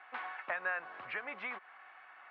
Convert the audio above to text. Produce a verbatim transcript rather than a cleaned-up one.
and then Jimmy G